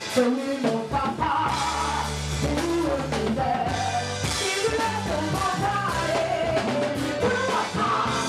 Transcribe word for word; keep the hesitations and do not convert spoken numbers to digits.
So we know Papa, and you will be there.